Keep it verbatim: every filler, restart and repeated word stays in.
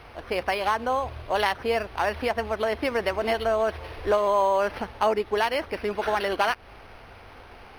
Sí, está llegando. Hola, Sier, a ver si hacemos lo de siempre, te pones los, los auriculares, que soy un poco mal educada.